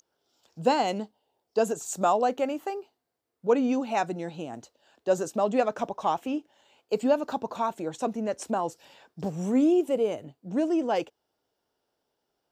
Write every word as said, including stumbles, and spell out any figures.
Then, does it smell like anything? What do you have in your hand? Does it smell? Do you have a cup of coffee? If you have a cup of coffee or something that smells, breathe it in. Really like